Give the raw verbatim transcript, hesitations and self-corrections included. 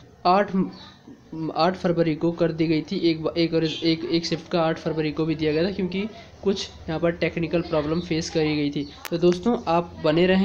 आठ आठ फरवरी को कर दी गई थी। एक एक और एक एक शिफ्ट का आठ फरवरी को भी दिया गया था, क्योंकि कुछ यहाँ पर टेक्निकल प्रॉब्लम फेस करी गई थी। तो दोस्तों आप बने रहें।